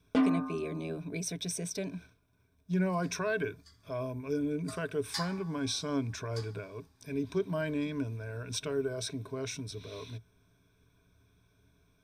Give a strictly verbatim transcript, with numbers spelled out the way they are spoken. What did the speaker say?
Can it be your new research assistant? You know, I tried it. Um, and in fact, a friend of my son tried it out, and he put my name in there and started asking questions about me.